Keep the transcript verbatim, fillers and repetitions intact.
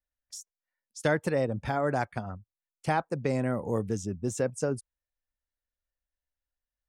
Start today at empower dot com. Tap the banner or visit this episode's